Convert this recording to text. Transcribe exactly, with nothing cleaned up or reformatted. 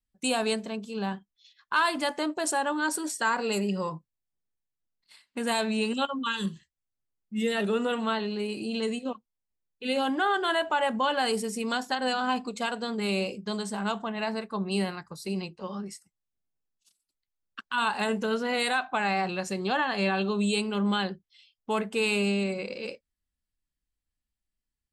Tía, bien tranquila. Ay, ya te empezaron a asustar, le dijo. O sea, bien normal, bien algo normal. Y le, y le dijo, y le dijo, no, no le pares bola. Dice, si más tarde vas a escuchar donde, donde se van a poner a hacer comida en la cocina y todo, dice. Ah, entonces era para la señora, era algo bien normal, porque